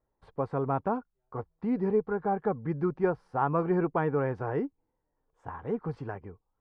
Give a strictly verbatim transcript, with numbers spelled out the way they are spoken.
पसलमा त कति धेरै प्रकारका विद्युतीय सामग्रीहरू पाइँदो रहेछ है। साह्रै खुसी लाग्यो।